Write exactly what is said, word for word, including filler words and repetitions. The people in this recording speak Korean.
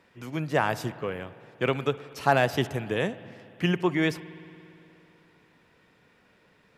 누군지 아실 거예요. 여러분도 잘 아실 텐데 빌립보 교회